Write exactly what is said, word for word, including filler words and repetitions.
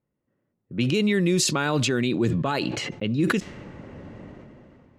Begin your new smile journey with Byte, and you could